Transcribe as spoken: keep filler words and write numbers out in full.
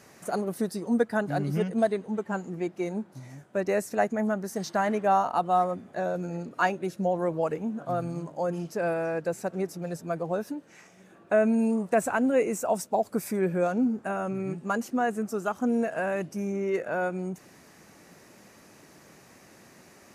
Das andere fühlt sich unbekannt mhm. an. Ich würde immer den unbekannten Weg gehen, mhm. weil der ist vielleicht manchmal ein bisschen steiniger, aber ähm, eigentlich more rewarding. Mhm. Ähm, und äh, das hat mir zumindest immer geholfen. Ähm, das andere ist aufs Bauchgefühl hören. Ähm, mhm. Manchmal sind so Sachen, äh, die... Ähm,